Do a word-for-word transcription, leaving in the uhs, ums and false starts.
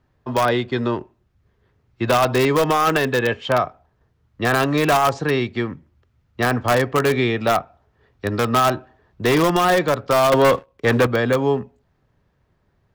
വായിക്കുന്നു, ഇതാ ദൈവമാണ് എൻ്റെ രക്ഷ, ഞാൻ അങ്ങയിൽ ആശ്രയിക്കും, ഞാൻ ഭയപ്പെടുകയില്ല. എന്തെന്നാൽ ദൈവമായ കർത്താവ് എൻ്റെ ബലവും